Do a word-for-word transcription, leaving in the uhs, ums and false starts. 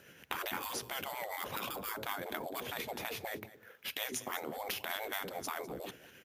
Da der Ausbildung junger Facharbeiter in der Oberflächentechnik stets einen hohen Stellenwert in seinem Beruf